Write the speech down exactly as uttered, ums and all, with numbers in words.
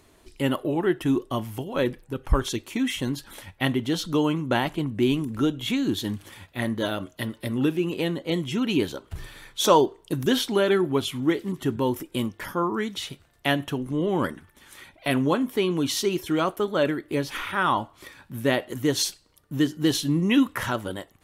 in order to avoid the persecutions and to just going back and being good Jews and and um, and, and living in, in Judaism. So this letter was written to both encourage and to warn. And one thing we see throughout the letter is how that this this, this new covenant